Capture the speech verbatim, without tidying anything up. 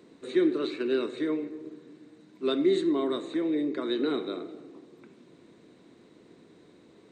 Generación tras generación, la misma oración encadenada.